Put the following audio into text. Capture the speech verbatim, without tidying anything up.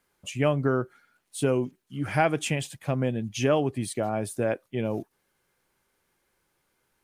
younger. So you have a chance to come in and gel with these guys that, you know,